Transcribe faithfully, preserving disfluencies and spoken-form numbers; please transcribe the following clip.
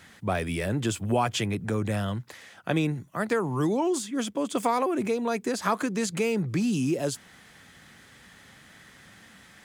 by the end, just watching it go down. I mean, aren't there rules you're supposed to follow in a game like this? How could this game be as